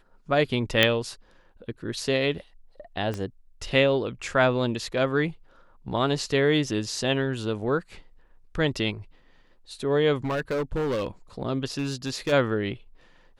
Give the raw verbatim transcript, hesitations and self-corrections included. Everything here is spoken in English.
Viking Tales, A Crusade as a Tale of Travel and Discovery, Monasteries as Centers of Work, Printing, Story of Marco Polo, Columbus's Discovery,